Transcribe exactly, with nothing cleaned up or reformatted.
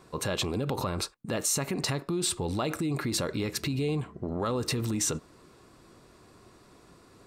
while attaching the nipple clamps, that second tech boost will likely increase our E X P gain relatively substantially.